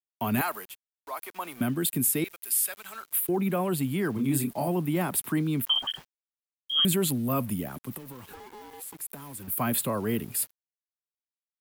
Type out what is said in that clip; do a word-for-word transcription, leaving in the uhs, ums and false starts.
On average, Rocket Money members can save up to seven hundred forty dollars a year when using all of the app's premium features. Users love the app with over one hundred six thousand five-star ratings.